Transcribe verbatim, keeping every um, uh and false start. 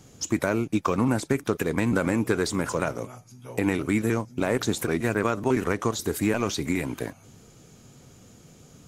hospital y con un aspecto tremendamente desmejorado. En el vídeo, la ex estrella de Bad Boy Records decía lo siguiente.